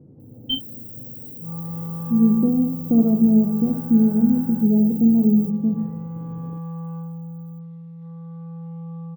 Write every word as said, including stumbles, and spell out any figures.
Видео «Кто родной отец Миланы из Ягоды Малинки».